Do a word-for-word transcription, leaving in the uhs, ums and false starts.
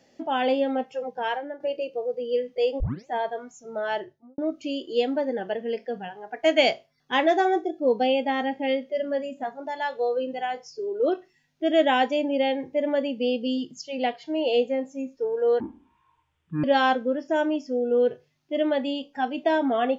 பாளையம் மற்றும் காரணம்பேட்டை பகுதியில் தேங்காய் சாதம் சுமார் முன்னூற்றி எண்பது நபர்களுக்கு வழங்கப்பட்டது. அன்னதானத்திற்கு உபயதாரர்கள் திருமதி சகுந்தலா கோவிந்தராஜ் சூலூர், திரு ராஜேந்திரன், திருமதி பேபி, ஸ்ரீ லட்சுமி ஏஜென்சி சூலூர், திரு ஆர் குருசாமி சூலூர், திருமதி கவிதா மாணிக்